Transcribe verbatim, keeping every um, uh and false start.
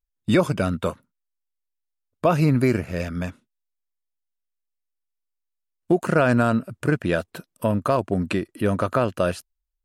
Johdanto. Pahin virheemme. Ukrainan Prypjat on kaupunki, jonka kaltaista